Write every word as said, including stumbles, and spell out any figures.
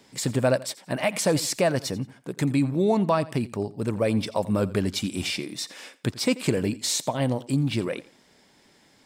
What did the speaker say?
have developed an exoskeleton that can be worn by people with a range of mobility issues, particularly spinal injury.